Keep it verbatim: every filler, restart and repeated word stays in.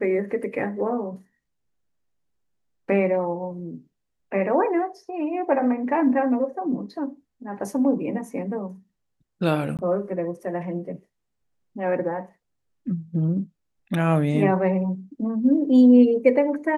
Pero es que te quedas wow. Pero, pero bueno, sí, pero me encanta, me gusta mucho. La paso muy bien haciendo Claro. todo lo que le gusta a la gente, la verdad. Ujú. Ah, Y a bien. ver, ujú, ¿y qué te gusta